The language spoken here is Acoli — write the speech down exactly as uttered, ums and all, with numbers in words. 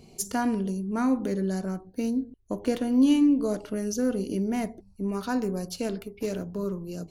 Stanley ma obedo larot piny oketo nying Got Rwenzori i map i mwaka alip acel ki pyera aboro wiye aboro.